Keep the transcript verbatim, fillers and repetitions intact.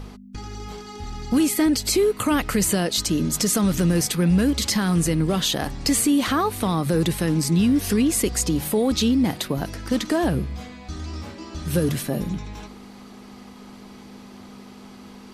We sent two crack research teams to some of the most remote towns in Russia to see how far Vodafone's new three sixty four G network could go. Vodafone.